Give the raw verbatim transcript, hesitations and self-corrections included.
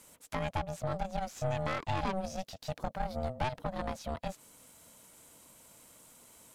C'est un établissement dédié au cinéma et à la musique qui propose une belle programmation esthétique.